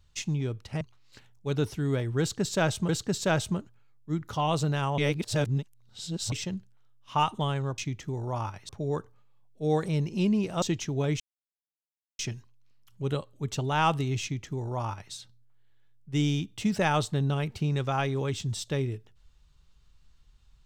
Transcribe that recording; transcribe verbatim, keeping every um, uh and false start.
you obtain, whether through a risk assessment, risk assessment, root cause analysis, hotline reports you to arise, report, or in any other situation which allowed the issue to arise. The two thousand nineteen evaluation stated,